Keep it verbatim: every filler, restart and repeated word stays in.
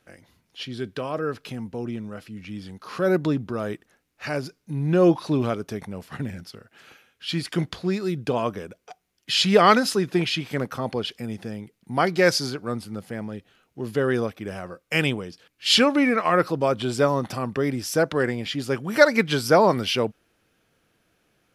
She's a daughter of Cambodian refugees, incredibly bright, has no clue how to take no for an answer. She's completely dogged. She honestly thinks she can accomplish anything. My guess is it runs in the family. We're very lucky to have her. Anyways, she'll read an article about Gisele and Tom Brady separating, and she's like, we got to get Gisele on the show.